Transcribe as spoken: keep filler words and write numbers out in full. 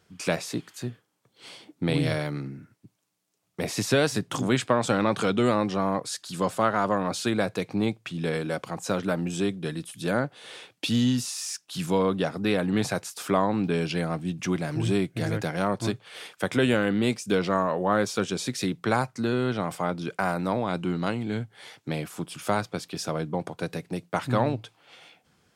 classique, tu sais. Mais, oui. euh, mais c'est ça, c'est de trouver, je pense, un entre-deux entre genre ce qui va faire avancer la technique puis le, l'apprentissage de la musique de l'étudiant, puis ce qui va garder allumer sa petite flamme de j'ai envie de jouer de la musique oui, à l'intérieur, tu sais. Ouais. Fait que là, il y a un mix de genre, ouais, ça, je sais que c'est plate, là, genre faire du ah non à deux mains, là, mais faut que tu le fasses parce que ça va être bon pour ta technique. Par mmh. contre,